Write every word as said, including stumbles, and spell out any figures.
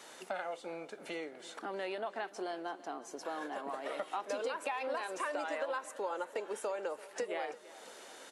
thousand views. Oh no, you're not going to have to learn that dance as well now, are you? After no, you did last, Gangnam last time Style. You did the last one, I think we saw enough, didn't yeah. we?